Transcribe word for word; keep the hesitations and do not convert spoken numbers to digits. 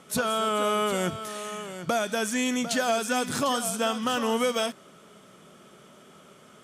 بعد از اینی که ازت خواستم منو ببخش